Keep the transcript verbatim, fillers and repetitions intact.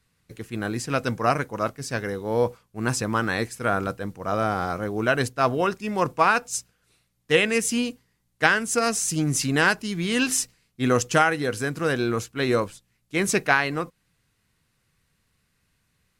que finalice la temporada. Recordar que se agregó una semana extra a la temporada regular. Está Baltimore, Pats, Tennessee, Kansas, Cincinnati, Bills y los Chargers dentro de los playoffs. ¿Quién se cae? ¿No?